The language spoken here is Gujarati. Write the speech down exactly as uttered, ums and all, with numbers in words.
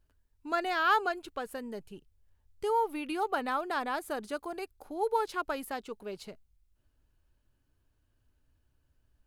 મને આ મંચ પસંદ નથી. તેઓ વીડિયો બનાવનારા સર્જકોને ખૂબ ઓછા પૈસા ચૂકવે છે.